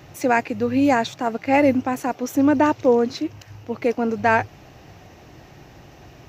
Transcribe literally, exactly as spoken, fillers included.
Seu aqui do riacho estava querendo passar por cima da ponte, porque quando dá